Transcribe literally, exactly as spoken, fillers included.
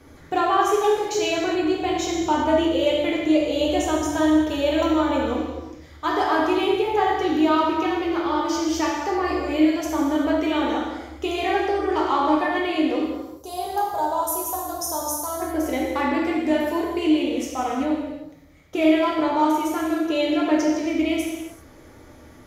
പ്രവാസികൾക്ക് ക്ഷേമനിധി പെൻഷൻ പദ്ധതി ഏർപ്പെടുത്തിയ ഏക സംസ്ഥാനം കേരളമാണെന്നും അത് അഖിലേന്ത്യാ തലത്തിൽ വ്യാപിക്കണമെന്ന ആവശ്യം ശക്തമായി ഉയരുന്ന സന്ദർഭത്തിലാണ് കേരളത്തോടുള്ള അവഗണനയെന്നും കേരള പ്രവാസി സംഘം സംസ്ഥാന president advocate Gafoor P lease പറഞ്ഞു. കേരള പ്രവാസി സംഘം കേന്ദ്ര ബജറ്റിനെതിരെ